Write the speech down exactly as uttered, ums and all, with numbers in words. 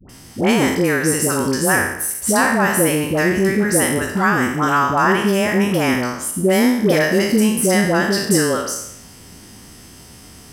And here are some desserts. Start by saving thirty-three percent with Prime on all body care and candles. Then get a fifteen cent bunch of tulips.